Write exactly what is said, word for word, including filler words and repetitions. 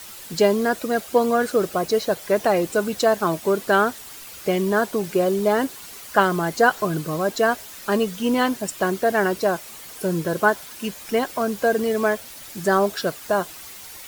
जेन्ना तुवें पंगड सोडपाचे शक्यतायेचो विचार हांव करतां, तेन्ना तूं गेल्ल्यान कामाच्या अणभवाच्या आनी गिन्यान हस्तांतरणाच्या संदर्भांत कितलें अंतर निर्माण जावंक शकता